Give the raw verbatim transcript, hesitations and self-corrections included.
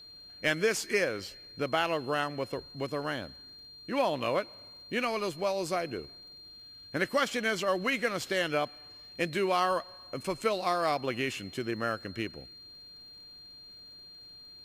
And this is the battleground with, with Iran. You all know it. You know it as well as I do. And the question is, are we going to stand up and do our, fulfill our obligation to the American people?